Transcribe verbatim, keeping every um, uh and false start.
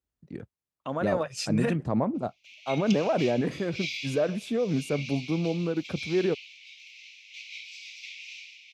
diyor. Ama ne Ya var içinde? anneciğim tamam da ama ne var yani? Güzel bir şey olmuş. Sen bulduğum onları katıveriyorsun.